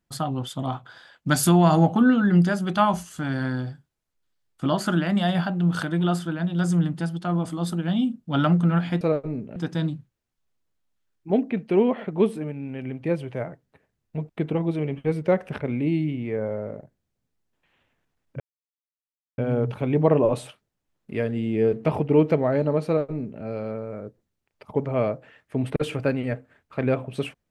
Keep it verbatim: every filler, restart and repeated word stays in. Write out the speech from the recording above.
صعبة بصراحة. بس هو هو كله الامتياز بتاعه في في القصر العيني. أي حد من خريج القصر العيني لازم الامتياز بتاعه يبقى في القصر العيني، ولا ممكن نروح مثلا حتة تاني؟ ممكن تروح جزء من الامتياز بتاعك، ممكن تروح جزء من الامتياز بتاعك تخليه آه، آه، تخليه بره القصر. يعني آه، تاخد روتة معينة مثلا، آه، تاخدها في مستشفى تانية، تخليها في مستشفى